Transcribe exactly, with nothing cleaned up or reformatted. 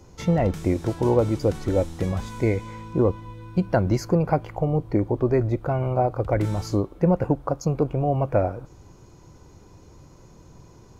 しないっていうところが実は違ってまして、要は一旦ディスクに書き込むっていうことで時間がかかります。でまた復活の時もまた